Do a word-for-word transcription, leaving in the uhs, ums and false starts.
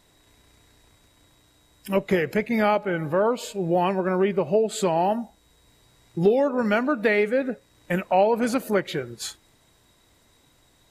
Okay, picking up in verse one, we're going to read the whole psalm. Lord, remember David and all of his afflictions.